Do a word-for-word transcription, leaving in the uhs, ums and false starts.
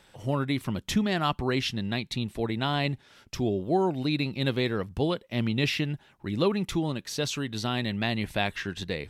Hornady from a two-man operation in nineteen forty-nine to a world-leading innovator of bullet, ammunition, reloading tool, and accessory design and manufacture today.